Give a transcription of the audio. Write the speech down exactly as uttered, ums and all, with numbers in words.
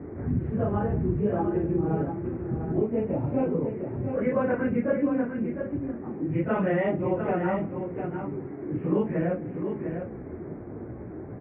पूज्य रामदेव जी महाराज वो कहते हैं हंसा करो। और ये बात अपने गीता की बात अपने गीता की गीता में जो क्या नाम जो क्या नाम श्लोक है श्लोक है